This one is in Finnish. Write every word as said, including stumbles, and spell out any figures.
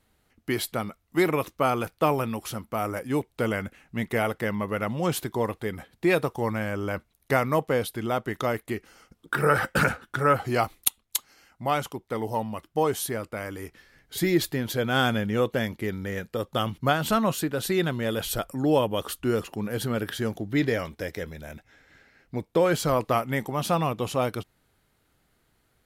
Pistän virrat päälle, tallennuksen päälle, juttelen, minkä jälkeen mä vedän muistikortin tietokoneelle, käyn nopeasti läpi kaikki kröh, kröh ja maiskutteluhommat pois sieltä, eli siistin sen äänen jotenkin, niin tota, mä en sano sitä siinä mielessä luovaksi työksi kuin esimerkiksi jonkun videon tekeminen. Mutta toisaalta, niin kuin mä sanoin tuossa aikaisemmin,